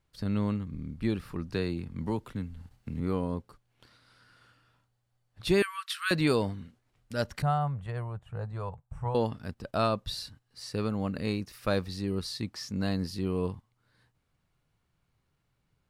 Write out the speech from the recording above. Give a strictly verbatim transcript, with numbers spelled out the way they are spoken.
Afternoon, beautiful day in Brooklyn, New York. j roots radio dot com, j roots radio pro at the apps, seven one eight, five zero six, nine zero